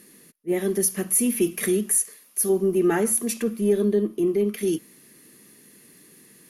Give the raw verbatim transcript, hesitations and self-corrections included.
Während des Pazifikkriegs zogen die meisten Studierenden in den Krieg.